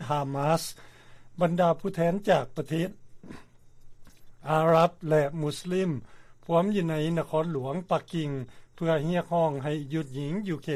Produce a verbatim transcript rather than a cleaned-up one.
ฮามาสบรรดาผู้แทนจากประเทศอาหรับและมุสลิมพร้อมอยู่ในนครหลวงปักกิ่งเพื่อเรียกร้องให้หยุดยิงอยู่